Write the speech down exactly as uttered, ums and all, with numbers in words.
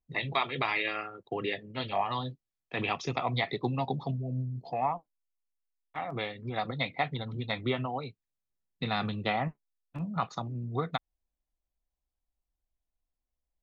đánh qua mấy bài ờ, cổ điển nhỏ nhỏ thôi, tại vì học sư phạm âm nhạc thì cũng nó cũng không khó về như là mấy ngành khác, như là như ngành piano ấy, nên là mình gắng học xong quyết